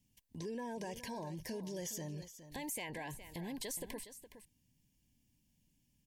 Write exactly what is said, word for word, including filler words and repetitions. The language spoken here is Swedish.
Blue Nile dot com, code LISTEN. I'm Sandra, and I'm just the... Perf-